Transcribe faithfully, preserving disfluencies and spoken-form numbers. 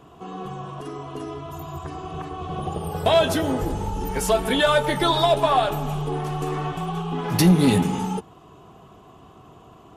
Maju, Kesatria Kegelapan. Dingin.